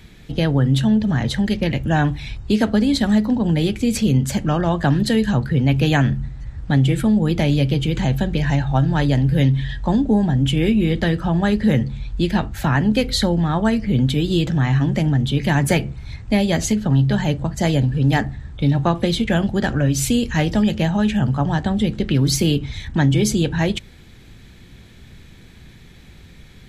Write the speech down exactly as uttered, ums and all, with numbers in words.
嘅緩衝同埋衝擊嘅力量，以及嗰啲想喺公共利益之前赤裸裸咁追求權力嘅人。民主峰會第二日嘅主題分別係捍衛人權、鞏固民主與對抗威權，以及反擊數碼威權主義同埋肯定民主價值。呢一日適逢亦都係國際人權日，聯合國秘書長古特雷斯喺當日嘅開場講話當中亦都表示，民主事業喺